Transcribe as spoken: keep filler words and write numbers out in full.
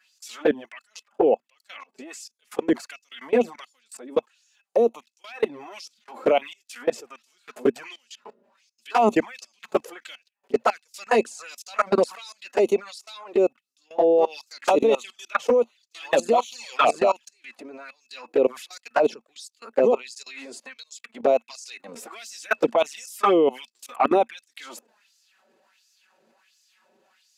к сожалению, не покажет. О, покажут. Есть эф эн икс, который между находится, и вот этот парень может похоронить весь этот выход в одиночку. Белые тиммейты будут отвлекать. Итак, эф эн икс, второй минус в раунде, третий минус в раунде. О, как третьего не дошло. Он сделал три, он сделал три, ведь именно он делал первый шаг, и дальше Куст, который сделал единственный минус, погибает последним. Согласись, эту позицию, вот, она опять-таки же...